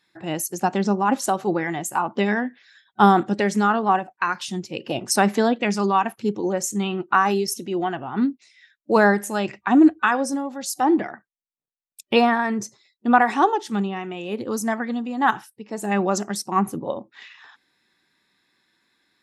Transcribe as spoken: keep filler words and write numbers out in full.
is that there's a lot of self-awareness out there, um, but there's not a lot of action taking. So I feel like there's a lot of people listening. I used to be one of them, where it's like, I'm an, I was an overspender. And no matter how much money I made, it was never going to be enough because I wasn't responsible.